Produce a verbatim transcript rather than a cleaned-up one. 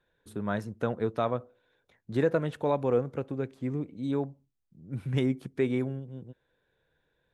tudo mais. Então eu tava diretamente colaborando para tudo aquilo e eu meio que peguei um, um